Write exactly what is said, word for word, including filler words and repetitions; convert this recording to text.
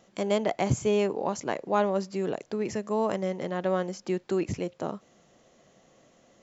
and then the essay was like one was due like two weeks ago and then another one is due two weeks later